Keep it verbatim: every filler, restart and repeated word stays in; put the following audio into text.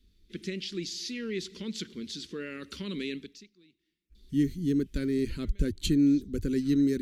potentially serious consequences for our economy and particularly ይህ የምጣኔ ሀብታችን በተለይም